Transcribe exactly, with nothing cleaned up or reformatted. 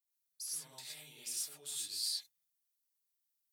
simultaneous forces.